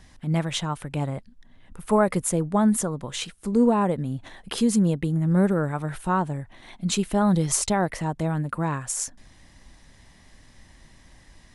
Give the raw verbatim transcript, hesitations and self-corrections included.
I never shall forget it. Before I could say one syllable, she flew out at me, accusing me of being the murderer of her father, and she fell into hysterics out there on the grass.